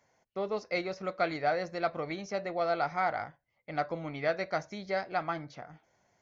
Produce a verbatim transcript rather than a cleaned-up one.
Todos ellos localidades de la provincia de Guadalajara, en la comunidad de Castilla-La Mancha.